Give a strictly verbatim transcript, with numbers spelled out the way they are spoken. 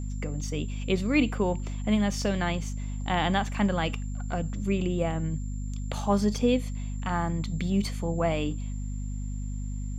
go and see. It's really cool. I think that's so nice, uh, and that's kind of like a really um, positive and beautiful way